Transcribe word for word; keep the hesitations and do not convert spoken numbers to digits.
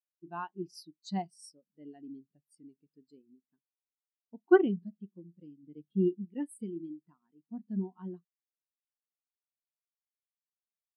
va il successo dell'alimentazione chetogenica. Occorre infatti comprendere che i grassi alimentari portano alla